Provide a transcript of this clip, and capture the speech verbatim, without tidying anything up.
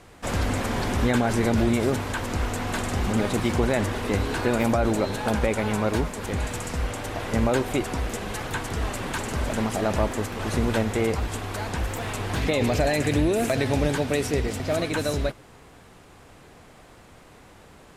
Ni yang menghasilkan bunyi tu. Bunyi macam tikus kan. Okey, kita tengok yang baru pula. Sampaikan yang baru. Okey. Yang baru fit. Tak ada masalah apa-apa. Pusing pun cantik. Okey, masalah yang kedua pada komponen kompresor dia. Macam mana kita tahu